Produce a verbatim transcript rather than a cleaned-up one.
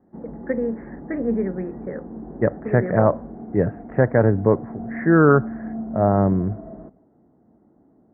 it's pretty pretty easy to read too. Yep, pretty check readable. out yes, check out his book for sure. Um,